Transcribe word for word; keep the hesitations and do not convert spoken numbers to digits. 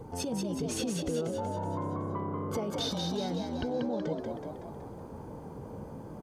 建立的信德，在体验多么的